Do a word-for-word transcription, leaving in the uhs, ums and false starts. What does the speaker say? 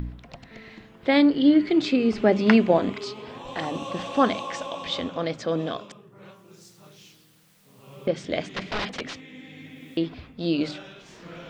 Then you can choose whether you want um, the phonics option on it or not. This list, the phonetics used